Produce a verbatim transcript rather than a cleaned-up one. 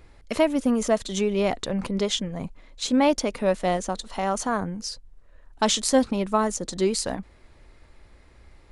If everything is left to Juliet unconditionally, she may take her affairs out of Hale's hands. I should certainly advise her to do so.